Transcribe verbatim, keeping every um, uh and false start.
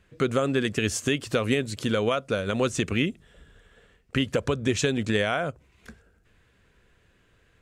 Tu peux te vendre de l'électricité qui te revient du kilowatt la, la moitié prix, puis que t'as pas de déchets nucléaires.